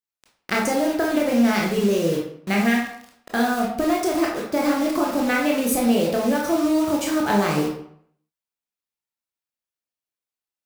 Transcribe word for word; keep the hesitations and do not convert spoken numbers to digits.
อาจจะเริ่มต้นได้เป็นงานดีเลย์นะคะเอ่อเพราะนั้นจะจะทำให้คนคนนั้นเนี่ยมีเสน่ห์ตรงที่ว่าเขารู้ว่าเขาชอบอะไร